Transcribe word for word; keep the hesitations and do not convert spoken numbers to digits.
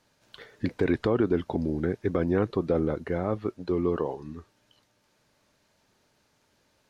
Il territorio del comune è bagnato dalla Gave d'Oloron.